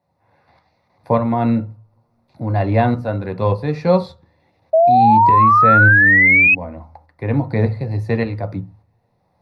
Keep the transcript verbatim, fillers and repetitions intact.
forman una alianza entre todos ellos y te dicen, bueno, queremos que dejes de ser el capitán